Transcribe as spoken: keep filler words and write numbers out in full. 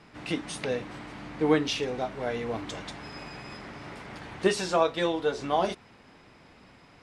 keeps the, the windshield up where you want it. This is our gilder's knife.